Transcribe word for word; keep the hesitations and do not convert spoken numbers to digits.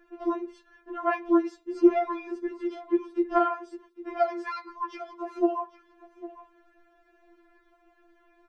place, in the right place, this memory is busy and used in times, you know exactly what you're looking for.